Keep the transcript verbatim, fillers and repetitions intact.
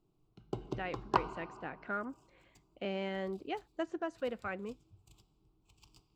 diet for great sex dot com. And yeah, that's the best way to find me.